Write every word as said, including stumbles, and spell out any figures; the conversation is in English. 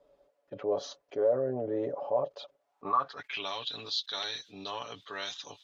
It was scaringly hot, not a cloud in the sky, nor a breath of